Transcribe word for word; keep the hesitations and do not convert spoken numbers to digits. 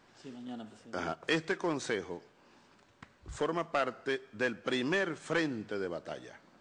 Sí, mañana, presidente. Ajá. Este consejo forma parte del primer frente de batalla.